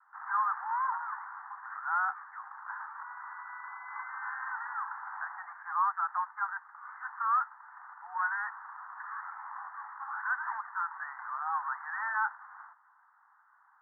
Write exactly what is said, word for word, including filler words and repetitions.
Attention, juste ça pour aller le consommer. Voilà, on va y aller là.